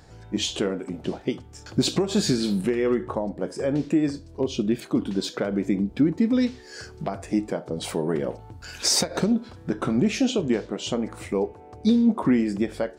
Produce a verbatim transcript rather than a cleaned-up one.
is turned into hate. This process is very complex and it is also difficult to describe it intuitively, but it happens for real. Second, the conditions of the hypersonic flow increase the effect